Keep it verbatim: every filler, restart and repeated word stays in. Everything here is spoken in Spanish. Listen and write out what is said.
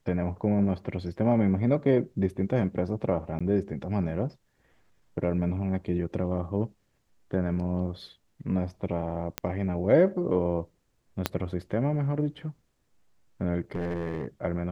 tenemos como nuestro sistema. Me imagino que distintas empresas trabajarán de distintas maneras, pero al menos en la que yo trabajo tenemos nuestra página web o nuestro sistema, mejor dicho, en el que al menos